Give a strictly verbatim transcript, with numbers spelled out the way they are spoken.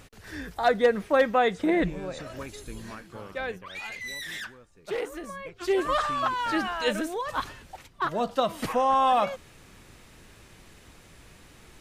I'm getting flamed by a kid. Guys, Jesus, oh Jesus, just is this what? What the fuck?